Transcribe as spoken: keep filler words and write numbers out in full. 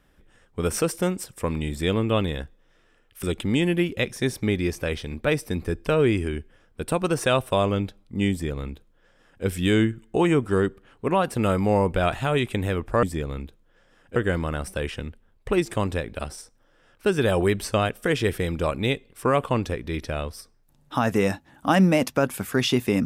with assistance from New Zealand On Air. For the community access media station based in Te Tauihu, the top of the South Island, New Zealand. If you or your group would like to know more about how you can have a pro New Zealand program on our station, please contact us. Visit our website fresh f m dot net for our contact details. Hi there, I'm Matt Budd for Fresh F M.